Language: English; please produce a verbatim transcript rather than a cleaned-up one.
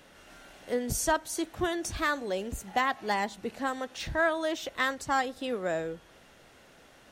In subsequent handlings, Bat Lash becomes a churlish anti-hero.